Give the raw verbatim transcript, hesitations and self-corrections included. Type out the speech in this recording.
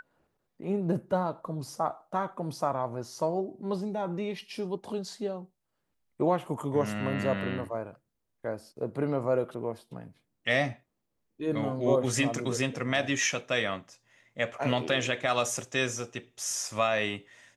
Ainda está a começar, está a começar a haver sol, mas ainda há dias de chuva torrencial. Eu acho que o que eu gosto menos é a Hum, primavera. Esquece. A primavera é o que eu gosto menos. é? Eu O- não o- os, gosto inter- nada da os primavera. intermédios chateiam-te. É porque não tens Ai, aquela certeza, tipo, se vai.